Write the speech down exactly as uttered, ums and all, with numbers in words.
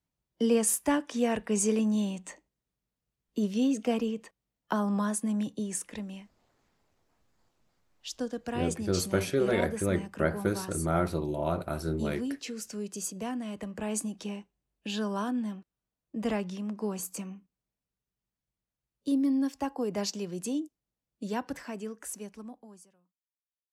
Лес так ярко зеленеет, и весь горит алмазными искрами. Что-то праздничное и радостное кругом вас. И вы чувствуете себя на этом празднике желанным, дорогим гостем. Именно в такой дождливый день я подходил к Светлому озеру.